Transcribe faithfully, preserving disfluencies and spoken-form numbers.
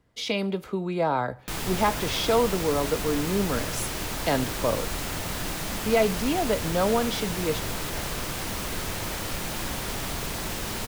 ashamed of who we are. We have to show the world that we're numerous, end quote. The idea that no one should be ashamed